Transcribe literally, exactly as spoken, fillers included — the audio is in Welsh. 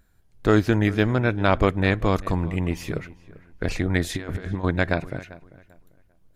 Doeddwn i ddim yn adnabod neb o'r cwmni neithiwr, felly wnes i yfed mwy nag arfer.